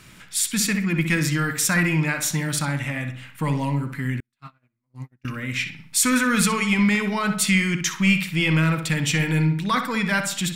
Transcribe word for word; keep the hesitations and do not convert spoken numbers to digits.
specifically because you're exciting that snare side head for a longer period of time, longer duration. So as a result, you may want to tweak the amount of tension, and luckily that's just